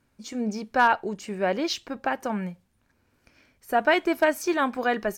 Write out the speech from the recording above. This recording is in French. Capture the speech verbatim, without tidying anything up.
Si tu me dis pas où tu veux aller, je peux pas t'emmener. Ça n'a pas été facile hein, pour elle parce